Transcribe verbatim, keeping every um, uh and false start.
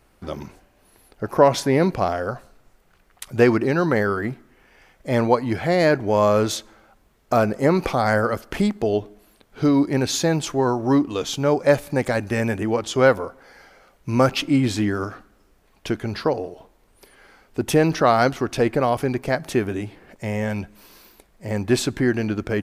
them across the empire. They would intermarry, and what you had was an empire of people who, in a sense, were rootless, no ethnic identity whatsoever. Much easier to control. The ten tribes were taken off into captivity and, and disappeared into the